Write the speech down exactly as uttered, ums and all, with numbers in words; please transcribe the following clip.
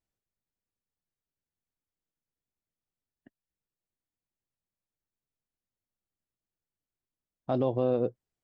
Alors, euh,